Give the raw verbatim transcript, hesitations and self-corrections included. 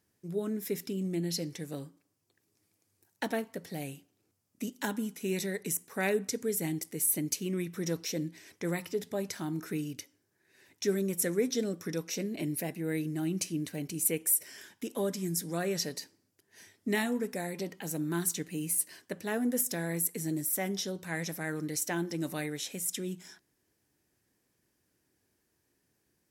one fifteen-minute interval. About the play. The Abbey Theatre is proud to present this centenary production directed by Tom Creed. During its original production in February nineteen twenty-six, the audience rioted. Now regarded as a masterpiece, The Plough in the Stars is an essential part of our understanding of Irish history